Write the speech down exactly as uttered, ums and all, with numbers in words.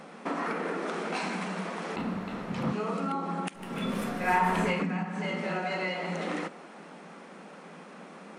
Buongiorno, grazie, grazie per aver